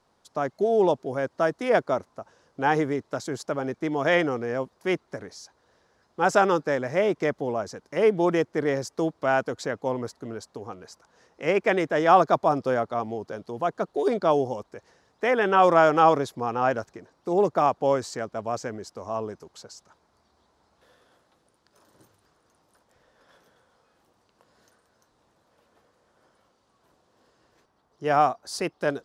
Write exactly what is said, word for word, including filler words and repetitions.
tai kuulopuheet tai tiekartta. Näihin viittasi ystäväni Timo Heinonen jo Twitterissä. Mä sanon teille, hei kepulaiset, ei budjettiriihessä tule päätöksiä kolmekymmentätuhatta. Eikä niitä jalkapantojakaan muuten tule, vaikka kuinka uhotte. Teille nauraa jo naurismaan aidatkin. Tulkaa pois sieltä vasemmistohallituksesta. Ja sitten